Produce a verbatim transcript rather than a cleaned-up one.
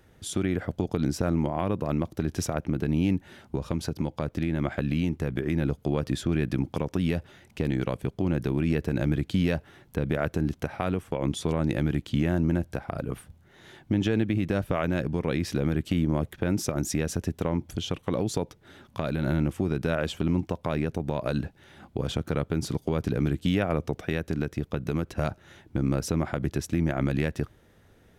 السوري لحقوق الإنسان المعارض عن مقتل تسعة مدنيين وخمسة مقاتلين محليين تابعين لقوات سوريا الديمقراطية كانوا يرافقون دورية أمريكية تابعة للتحالف وعنصران أمريكيان من التحالف. من جانبه دافع نائب الرئيس الأمريكي مايك بنس عن سياسة ترامب في الشرق الأوسط قائلا أن نفوذ داعش في المنطقة يتضاءل. وشكر بنس القوات الأمريكية على التضحيات التي قدمتها مما سمح بتسليم عمليات